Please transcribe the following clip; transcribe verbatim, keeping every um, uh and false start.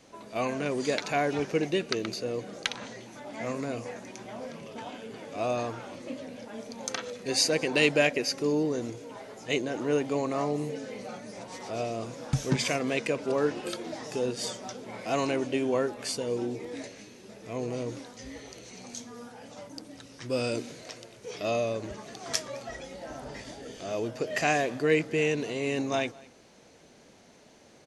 I don't know. We got tired and we put a dip in, so I don't know. Um, it's second day back at school and ain't nothing really going on. Uh, we're just trying to make up work because I don't ever do work, so I don't know. But um, uh, we put kayak grape in and like